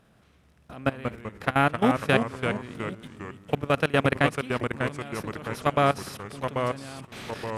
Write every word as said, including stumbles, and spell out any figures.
Amerykanów, jak obywateli amerykańskich, słaba z